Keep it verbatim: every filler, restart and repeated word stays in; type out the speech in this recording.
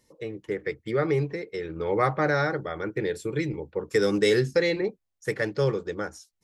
en que efectivamente él no va a parar, va a mantener su ritmo, porque donde él frene, se caen todos los demás.